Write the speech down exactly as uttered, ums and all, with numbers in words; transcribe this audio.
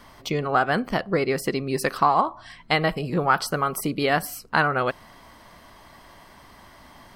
June eleventh at Radio City Music Hall. And I think you can watch them on C B S. I don't know what